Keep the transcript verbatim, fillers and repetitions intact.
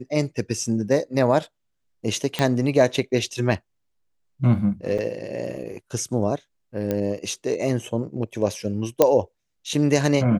en tepesinde de ne var? E İşte kendini gerçekleştirme Hı hı. e, kısmı var. E, işte en son motivasyonumuz da o. Şimdi hani Evet.